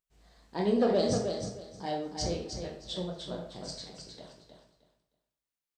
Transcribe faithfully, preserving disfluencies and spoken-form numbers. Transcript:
And in the West, I would say that so much work has to be done.